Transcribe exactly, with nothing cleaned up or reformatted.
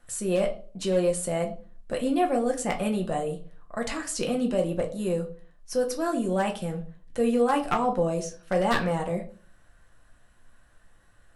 "See it," Julius said, "but he never looks at anybody, or talks to anybody but you, so it's well you like him, though you like all boys, for that matter."